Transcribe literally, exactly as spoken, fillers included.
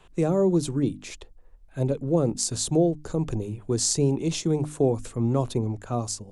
The hour was reached, and at once a small company was seen issuing forth from Nottingham Castle.